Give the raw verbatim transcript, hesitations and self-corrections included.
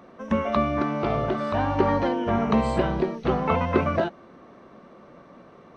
Abrazado de la brisa.